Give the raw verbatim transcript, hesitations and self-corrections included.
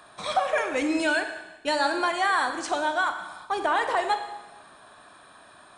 헐, 웬열? 야, 나는 말이야, 우리 전화가 아니 날 닮았